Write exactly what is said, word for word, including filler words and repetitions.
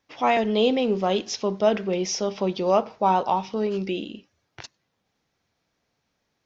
Prior naming rights for Budweiser for Europe while offering B.